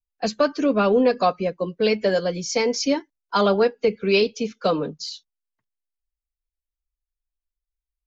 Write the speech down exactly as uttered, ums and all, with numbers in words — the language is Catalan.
Es pot trobar una còpia completa de la llicència a la web de Creative Commons.